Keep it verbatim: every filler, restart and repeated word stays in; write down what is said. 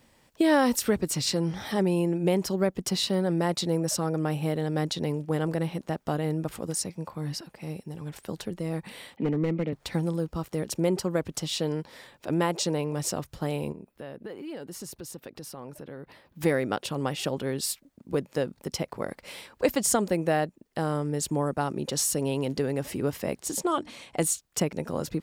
Yeah, it's repetition. I mean, mental repetition, imagining the song in my head and imagining when I'm going to hit that button before the second chorus. Okay, and then I'm going to filter there and then remember to turn the loop off there. It's mental repetition of imagining myself playing the, the you know, this is specific to songs that are very much on my shoulders with the, the tech work. If it's something that um, is more about me just singing and doing a few effects, it's not as technical as people